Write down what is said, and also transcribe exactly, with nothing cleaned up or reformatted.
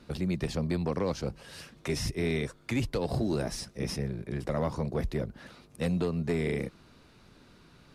Los límites son bien borrosos, que es eh, Cristo o Judas, es el, el trabajo en cuestión, en donde